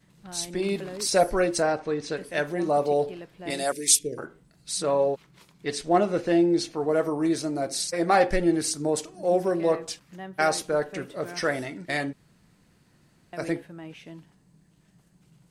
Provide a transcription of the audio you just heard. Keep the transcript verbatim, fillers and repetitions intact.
Uh, Speed separates athletes at every level in every sport. So it's one of the things, for whatever reason, that's, in my opinion, it's the most overlooked aspect of, of training. And I think information.